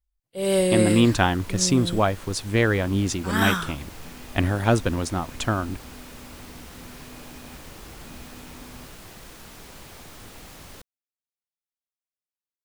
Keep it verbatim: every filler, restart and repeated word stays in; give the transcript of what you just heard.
In the meantime, Kasim's wife was very uneasy when night came, and her husband was not returned.